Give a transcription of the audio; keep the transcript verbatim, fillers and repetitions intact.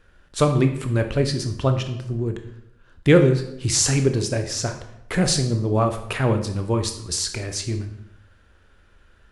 Some leaped from their places and plunged into the wood. The others he sabred as they sat, cursing them the while for cowards in a voice that was scarce human.